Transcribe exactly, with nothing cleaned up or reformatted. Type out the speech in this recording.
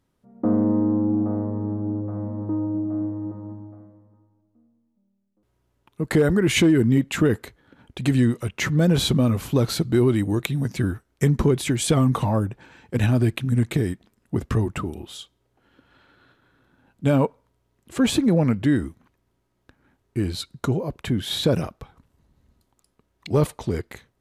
Okay, I'm going to show you a neat trick to give you a tremendous amount of flexibility working with your inputs, your sound card, and how they communicate with Pro Tools. Now, first thing you want to do is go up to Setup, left click,